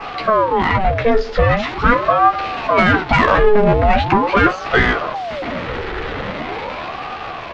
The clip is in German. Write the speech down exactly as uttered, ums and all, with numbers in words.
Tun eine Kiste springen, nach der anderen Richtung ist.